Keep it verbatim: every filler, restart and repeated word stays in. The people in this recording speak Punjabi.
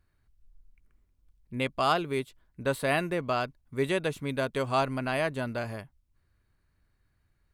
ਨੇਪਾਲ ਵਿੱਚ ਦਸੈਨ ਦੇ ਬਾਅਦ ਵਿਜੈਦਸ਼ਮੀ ਦਾ ਤਿਉਹਾਰ ਮਨਾਇਆ ਜਾਂਦਾ ਹੈ।